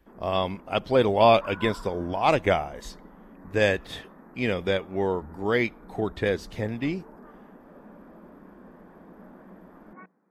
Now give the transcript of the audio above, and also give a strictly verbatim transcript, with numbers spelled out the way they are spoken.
Um, I played a lot against a lot of guys that, you know, that were great Cortez Kennedy.